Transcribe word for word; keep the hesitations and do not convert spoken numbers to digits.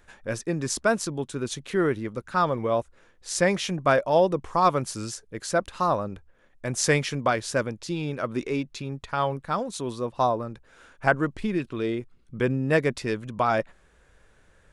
as indispensable to the security of the Commonwealth, sanctioned by all the provinces except Holland, and sanctioned by seventeen of the eighteen town councils of Holland, had repeatedly been negatived by